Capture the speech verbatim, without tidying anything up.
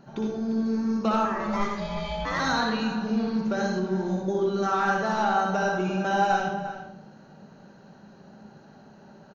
بعض أعمالكم فذوقوا العذاب بما